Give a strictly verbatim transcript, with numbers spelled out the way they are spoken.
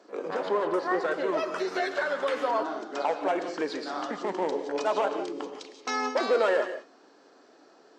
That's one of those things I do. I'll fly to places. That's what. What's going on here?